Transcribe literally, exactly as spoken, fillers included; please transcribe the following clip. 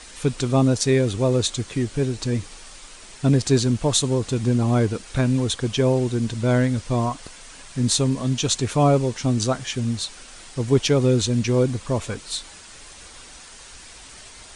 for to vanity as well as to cupidity, and it is impossible to deny that Penn was cajoled into bearing a part in some unjustifiable transactions of which others enjoyed the profits.